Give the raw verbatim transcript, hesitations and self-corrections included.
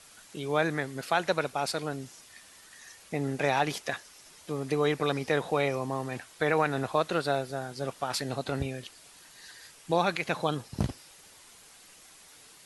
Igual me, me falta para pasarlo en, en realista. Du- Debo ir por la mitad del juego, más o menos. Pero bueno, en los otros ya, ya, ya los pasé en los otros niveles. ¿Vos a qué estás jugando?